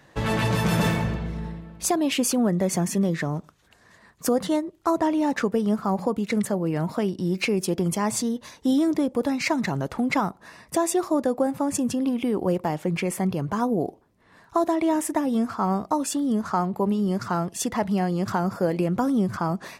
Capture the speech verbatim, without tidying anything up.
下面是新闻的详细内容。昨天，澳大利亚储备银行货币政策委员会一致决定加息，以应对不断上涨的通胀。加息后的官方现金利率为 百分之三点八五。澳大利亚四大银行澳新银行、国民银行、西太平洋银行和联邦银行